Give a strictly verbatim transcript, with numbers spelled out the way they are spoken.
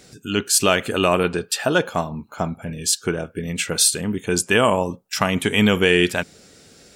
looks like a lot of the telecom companies could have been interesting because they are all trying to innovate and